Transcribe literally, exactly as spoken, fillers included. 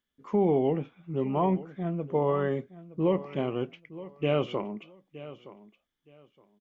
Cooled, the monk and the boy looked at it, dazzled.